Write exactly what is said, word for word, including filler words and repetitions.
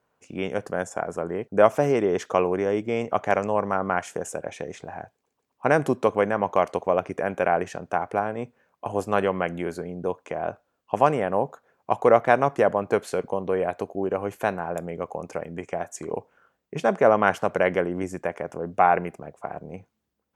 igény ötven százalék, de a fehérje és kalóriaigény akár a normál másfélszerese is lehet. Ha nem tudtok vagy nem akartok valakit enterálisan táplálni, ahhoz nagyon meggyőző indok kell. Ha van ilyen ok, akkor akár napjában többször gondoljátok újra, hogy fennáll-e még a kontraindikáció. És nem kell a másnap reggeli viziteket vagy bármit megvárni.